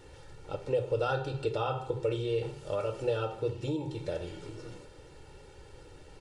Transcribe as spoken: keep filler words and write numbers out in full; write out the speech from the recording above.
अपने खुदा की किताब को पढ़िए और अपने आप को दीन की तालीम दीजिए।